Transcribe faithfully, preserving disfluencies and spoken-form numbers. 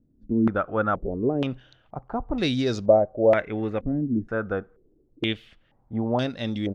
story that went up online a couple of years back, where it was apparently said that if you went and you